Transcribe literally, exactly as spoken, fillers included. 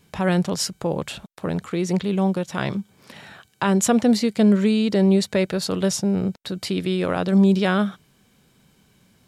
parental support for increasingly longer time. And sometimes you can read in newspapers or listen to T V or other media